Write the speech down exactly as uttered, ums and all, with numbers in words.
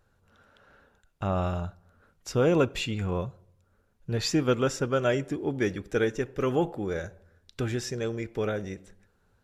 A co je lepšího, než si vedle sebe najít tu oběť, u které tě provokuje to, že si neumí poradit.